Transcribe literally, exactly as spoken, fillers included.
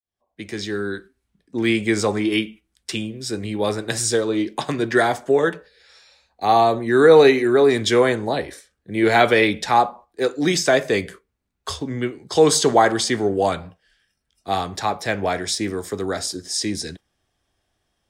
because your league is only eight teams and he wasn't necessarily on the draft board, um, you're really you're really enjoying life. And you have a top, at least I think, cl- close to wide receiver one, um, top ten wide receiver for the rest of the season.